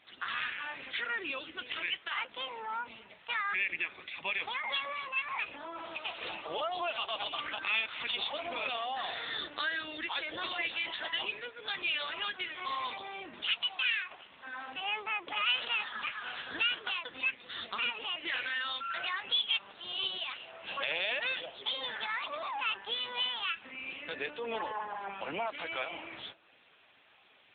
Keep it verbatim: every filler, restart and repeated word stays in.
아, 차라리 여기서 자겠다. 그래, 그냥 자버려. 뭐하는 거야? 아, 가기 싫은 거야. 아유, 우리 개나무에게 가장 힘든 순간이에요, 헤어지는 거. 아, 쉽지 않아요. 에? 내 똥은 얼마나 탈까요?